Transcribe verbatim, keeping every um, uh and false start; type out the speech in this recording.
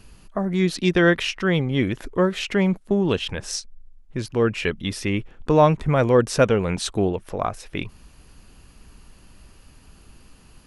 argues either extreme youth or extreme foolishness. His lordship, you see, belonged to my Lord Sutherland's school of philosophy.